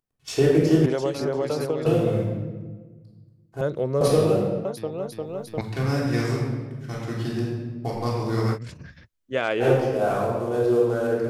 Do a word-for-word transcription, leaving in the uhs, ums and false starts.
Şey peki Güne başladıktan sonra ben ondan sonra sonra sonra sonra muhtemelen yazım şu an çok iyi değil. Ondan oluyor olabilir. ya ya Ya onu bence olmaya yakın.